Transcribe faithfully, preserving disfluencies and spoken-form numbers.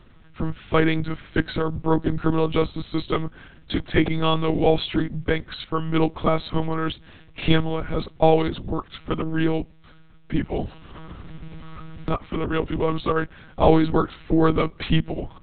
From fighting to fix our broken criminal justice system to taking on the Wall Street banks for middle-class homeowners, Kamala has always worked for the real people. Not for the real people, I'm sorry. Always worked for the people.